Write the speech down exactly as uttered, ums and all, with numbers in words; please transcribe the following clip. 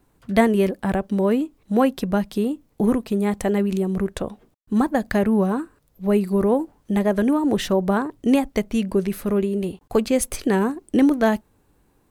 Daniel Arap Moi, Mwai Kibaki, Uhuru Kenyatta na William Ruto. Martha Karua, Waiguru na Gathoni wa Muchomba nĩ ateti ngũthi bũrũri-inĩ. Conjestina nĩ mũthaki